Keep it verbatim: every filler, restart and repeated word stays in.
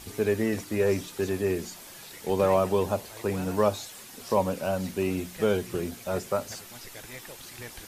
that it is the age that it is, although I will have to clean the rust from it and the verdigris, as that's